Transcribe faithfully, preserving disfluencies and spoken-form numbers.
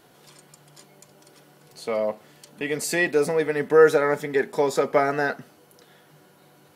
So you can see it doesn't leave any burrs. I don't know if you can get close up on that.